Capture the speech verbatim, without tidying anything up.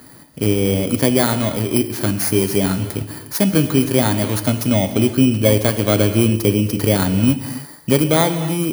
eh, italiano e, e francese anche. Sempre in quei tre anni a Costantinopoli, quindi dall'età che va da venti ai ventitré anni, Garibaldi